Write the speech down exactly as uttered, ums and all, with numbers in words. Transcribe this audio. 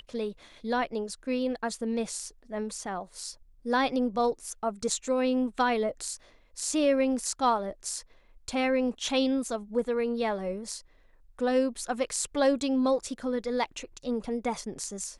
exactly lightning's green as the mists themselves. Lightning bolts of destroying violets, searing scarlets, tearing chains of withering yellows, globes of exploding multicoloured electric incandescences.